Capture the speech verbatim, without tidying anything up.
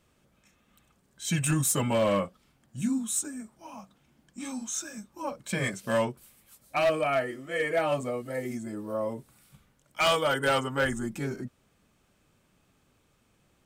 She drew some, uh, you said what? You said what? Chance, bro. I was like, man, that was amazing, bro. I was like, that was amazing.